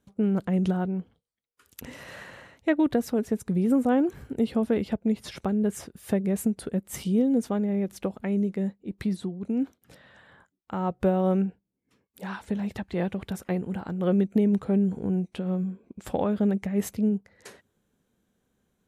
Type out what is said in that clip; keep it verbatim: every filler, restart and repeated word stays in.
einladen. Ja gut, das soll es jetzt gewesen sein. Ich hoffe, ich habe nichts Spannendes vergessen zu erzählen. Es waren ja jetzt doch einige Episoden. Aber ja, vielleicht habt ihr ja doch das ein oder andere mitnehmen können und ähm, vor euren geistigen